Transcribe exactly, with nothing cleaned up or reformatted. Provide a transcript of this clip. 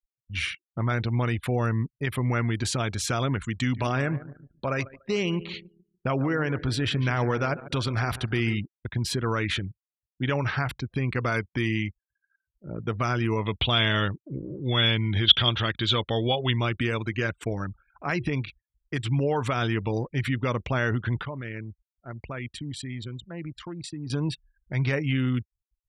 amount of money for him if and when we decide to sell him, if we do buy him. But I think that we're in a position now where that doesn't have to be a consideration. We don't have to think about the uh, the value of a player when his contract is up or what we might be able to get for him. I think it's more valuable if you've got a player who can come in and play two seasons, maybe three seasons, and get you